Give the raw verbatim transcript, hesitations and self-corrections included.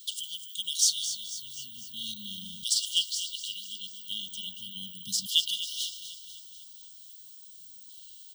programme commercial Union européenne Pacifique, c'est-à-dire qui est la paix et territoriale du Pacifique.